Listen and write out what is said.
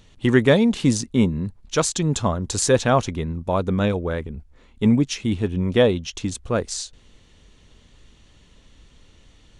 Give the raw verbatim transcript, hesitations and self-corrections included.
He regained his inn just in time to set out again by the mail wagon, in which he had engaged his place.